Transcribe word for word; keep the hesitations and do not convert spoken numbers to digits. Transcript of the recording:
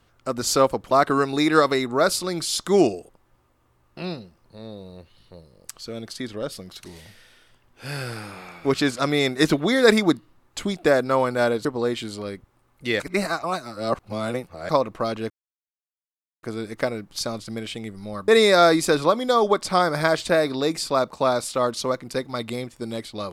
of the Self Locker Room leader of a wrestling school. Mm. Mm-hmm. So N X T's wrestling school. Which is, I mean, it's weird that he would tweet that knowing that it's Triple H is like, yeah, yeah, I, I, I, I call it a project because it, it kind of sounds diminishing even more. Then he, uh, he says, let me know what time a hashtag leg slap class starts so I can take my game to the next level.